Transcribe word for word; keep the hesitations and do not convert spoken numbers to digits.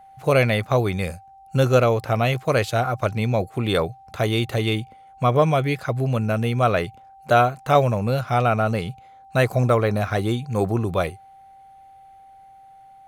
फरायनाय फावैनो नोगोराव थानाय फरायसा आफादनि मावखुलियाव थायै थायै माबा माबि खाबु मोन्नानै मालाय दा टाउनावनो हा लानानै नायखंदावलायनो हायै न'बो लुबाय।